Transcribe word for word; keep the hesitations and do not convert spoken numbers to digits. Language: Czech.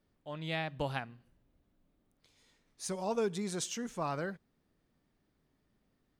On je Bohem. So although Jesus' true father